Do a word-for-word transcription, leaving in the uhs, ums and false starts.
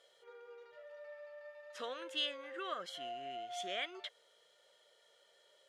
从今若许闲